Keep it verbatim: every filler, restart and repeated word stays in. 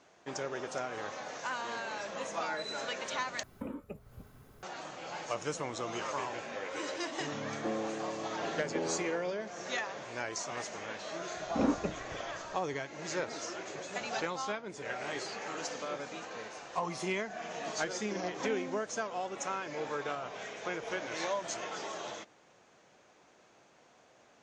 Until everybody gets out of here. Uh, this bar is like the tavern. Well, if this one was going to be a problem. You guys get to see it earlier? Yeah. Nice. Oh, that's been nice. Oh, they got, who's this? Channel seven's here. Nice. Oh, he's here? I've seen him here. Dude, he works out all the time over at uh, Planet Fitness.